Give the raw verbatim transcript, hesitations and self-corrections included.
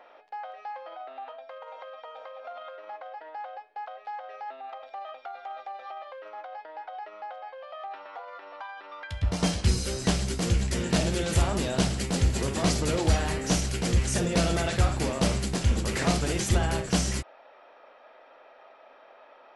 Semi-automatic aqua, or company slacks.